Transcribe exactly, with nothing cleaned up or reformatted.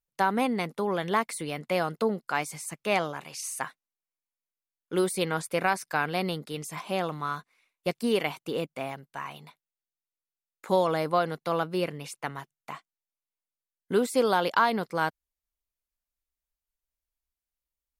mennen tullen läksyjen teon tunkkaisessa kellarissa. Lucy nosti raskaan leninkinsä helmaa ja kiirehti eteenpäin. Paul ei voinut olla virnistämättä. Lucylla oli ainutlaatuinen